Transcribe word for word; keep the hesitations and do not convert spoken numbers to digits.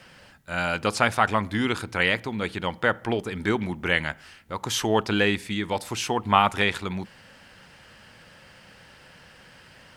Uh, dat zijn vaak langdurige trajecten, omdat je dan per plot in beeld moet brengen. Welke soorten leven hier, wat voor soort maatregelen moet...